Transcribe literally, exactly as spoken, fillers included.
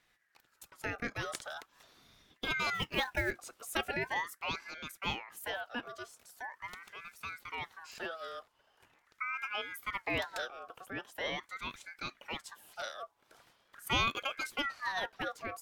So that goes to. And then number seven is Grant and Miss Bear. So let me just sort them out in sense that I can show you all the names that are very hidden, because like I said, there's actually not quite a few. So I think this one had preterms